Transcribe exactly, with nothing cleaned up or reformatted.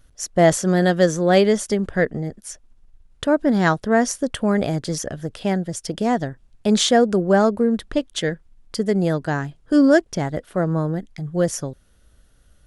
specimen of his latest impertinence. Torpenhow thrust the torn edges of the canvas together and showed the well-groomed picture to the Nilghai, who looked at it for a moment and whistled.